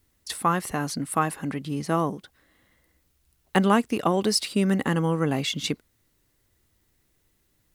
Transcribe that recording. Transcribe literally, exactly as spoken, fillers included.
five thousand five hundred years old. And like the oldest human-animal relationship,